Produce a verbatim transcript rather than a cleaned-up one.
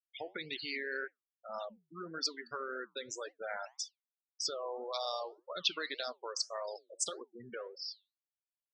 hoping to hear, um, rumors that we've heard, things like that. So uh, why don't you break it down for us, Carl? Let's start with Windows.